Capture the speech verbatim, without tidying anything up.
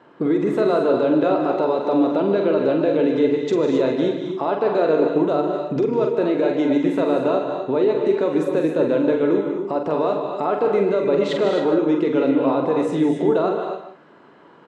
ವಿಧಿಸಲಾದ ದಂಡ ಅಥವಾ ತಮ್ಮ ತಂಡಗಳ ದಂಡಗಳಿಗೆ ಹೆಚ್ಚುವರಿಯಾಗಿ ಆಟಗಾರರು ಕೂಡ ದುರ್ವರ್ತನೆಗಾಗಿ ವಿಧಿಸಲಾದ ವೈಯಕ್ತಿಕ ವಿಸ್ತರಿತ ದಂಡಗಳು ಅಥವಾ ಆಟದಿಂದ ಬಹಿಷ್ಕಾರಗೊಳ್ಳುವಿಕೆಗಳನ್ನು ಆಧರಿಸಿಯೂ ಕೂಡ